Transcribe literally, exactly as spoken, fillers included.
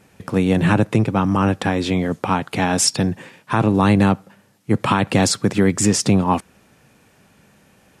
and how to think about monetizing your podcast and how to line up your podcast with your existing offer.